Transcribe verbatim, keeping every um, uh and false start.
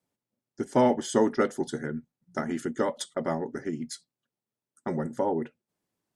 The thought was so dreadful to him that he forgot about the heat and went forward.